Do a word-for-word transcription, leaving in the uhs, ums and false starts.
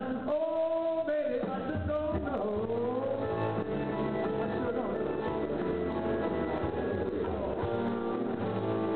Oh, baby, I just don't know. I sure don't.